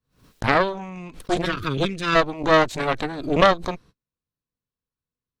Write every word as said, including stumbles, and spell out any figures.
다음 모임자분과 진행할 때는 음악은